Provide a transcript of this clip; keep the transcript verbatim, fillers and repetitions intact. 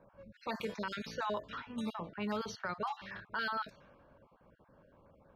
fucking time, so I know, I know the struggle. Um,